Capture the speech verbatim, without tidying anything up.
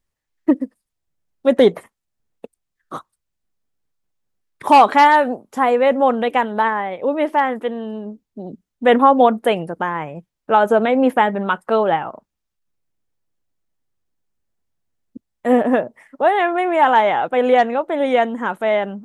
ไม่ติดขอแค่ใช้เวทมนต์ด้วยกันได้อุ้ยมีแฟนเป็นเป็นพ่อมดเจ๋งจะตายเราจะไม่มีแฟนเป็นมักเกิลแล้วเออเออเว้ยไม่มีอะไรอ่ะไปเรียนก็ไปเรียนหาแฟน